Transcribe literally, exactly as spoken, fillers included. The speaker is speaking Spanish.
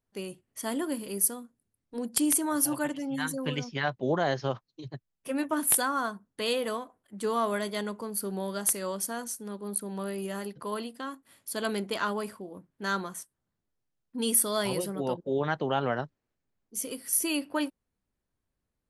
Té. ¿Sabes lo que es eso? Muchísimo No, azúcar tenía felicidad, seguro. felicidad pura eso. ¿Qué me pasaba? Pero yo ahora ya no consumo gaseosas, no consumo bebidas alcohólicas, solamente agua y jugo, nada más. Ni soda y Agua y eso no jugo, tomo. jugo natural, ¿verdad? Sí, sí,